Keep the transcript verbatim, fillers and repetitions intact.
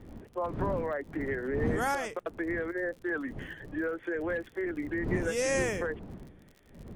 my bro right there, man. Right. Shout out to him in Philly. You know what I'm saying? West Philly. They get yeah. Fresh.